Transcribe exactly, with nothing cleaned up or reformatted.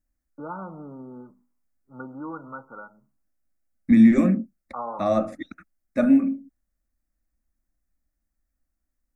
يعني مليون مثلا. مليون. اه. اه في. طب